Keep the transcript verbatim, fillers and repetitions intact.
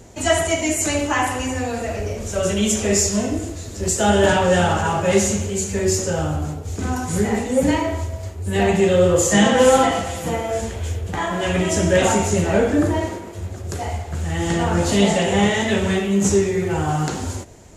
We just did this swing class and these are the moves that we did. So it was an East Coast swing. So we started out with our, our basic East Coast um, oh, routine. And then we did a little stand up. And then we did some basics in open. And we changed the hand and went into uh,